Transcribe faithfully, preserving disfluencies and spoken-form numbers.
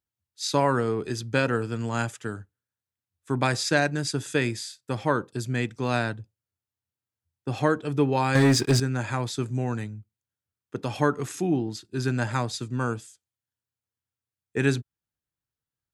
Sorrow is better than laughter, for by sadness of face the heart is made glad. The heart of the wise is in the house of mourning, but the heart of fools is in the house of mirth. It is